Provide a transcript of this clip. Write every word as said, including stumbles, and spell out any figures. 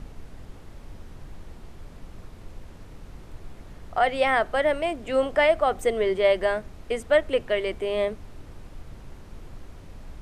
और यहाँ पर हमें जूम का एक ऑप्शन मिल जाएगा, इस पर क्लिक कर लेते हैं।